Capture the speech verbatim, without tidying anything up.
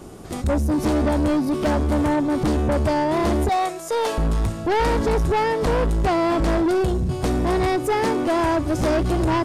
Listen to the music of the moment, people dance and sing. We're just one big family, and it's a God-forsaken